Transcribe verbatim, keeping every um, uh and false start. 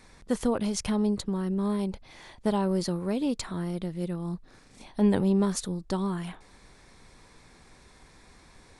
The thought has come into my mind that I was already tired of it all, and that we must all die.